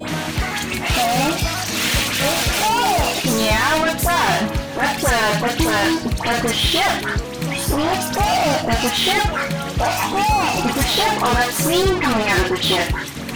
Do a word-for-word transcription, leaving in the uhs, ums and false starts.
Yeah, what's that? That's a, that's a, that's a ship. That's a ship. It's a ship. Oh, that's steam coming out of the ship.